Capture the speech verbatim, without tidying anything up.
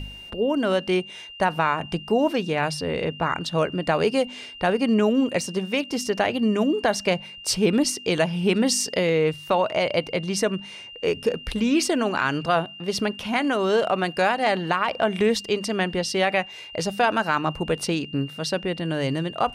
bruge noget af det, der var det gode ved jeres øh, barns hold, men der er jo ikke, der er jo ikke nogen, altså det vigtigste, der er ikke nogen, der skal tæmmes eller hæmmes øh, for at, at, at ligesom øh, please nogle andre. Hvis man kan noget, og man gør det af leg og lyst, indtil man bliver cirka, altså før man rammer puberteten, for så bliver det noget andet, men op